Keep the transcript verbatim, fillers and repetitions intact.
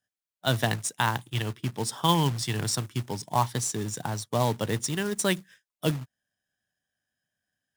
events at, you know, people's homes, you know, some people's offices as well. But it's, you know, it's like a